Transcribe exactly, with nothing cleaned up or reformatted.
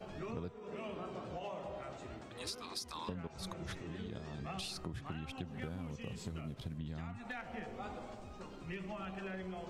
Mně se toho stalo. Ten byl zkouškový a přízkouškový ještě bude, ale to asi hodně předbíhá.